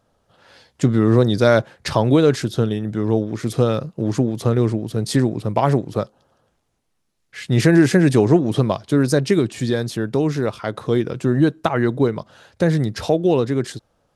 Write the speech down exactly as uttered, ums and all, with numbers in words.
就比如说你在常规的尺寸里，你比如说五十寸、五十五寸、六十五寸、七十五寸、八十五寸，你甚至甚至九十五寸吧，就是在这个区间其实都是还可以的，就是越大越贵嘛。但是你超过了这个尺寸。